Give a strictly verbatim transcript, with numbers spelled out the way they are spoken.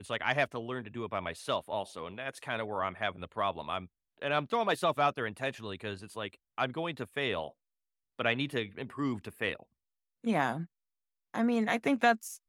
It's like I have to learn to do it by myself also, and that's kind of where I'm having the problem. I'm and I'm throwing myself out there intentionally because it's like I'm going to fail, but I need to improve to fail. Yeah. I mean, I think that's